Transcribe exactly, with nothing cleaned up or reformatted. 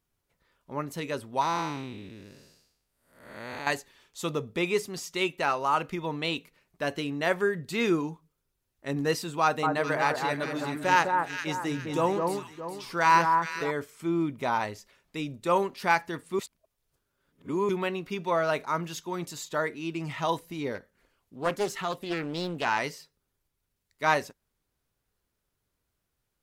I want to tell you guys why. Guys, so the biggest mistake that a lot of people make that they never do, and this is why they why never they actually end up losing fat, fat, is they, they don't, don't, don't track, track their food, guys. They don't track their food. Too many people are like, I'm just going to start eating healthier. What does healthier mean, guys? Guys,